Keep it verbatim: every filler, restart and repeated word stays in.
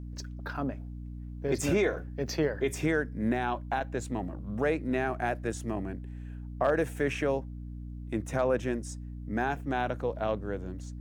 It's coming. There's it's no, here. It's here. It's here now at this moment. Right now at this moment. Artificial intelligence, mathematical algorithms